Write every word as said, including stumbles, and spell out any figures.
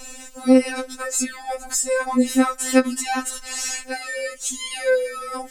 Et attraction, donc c'est un effet très beau théâtre euh, qui euh,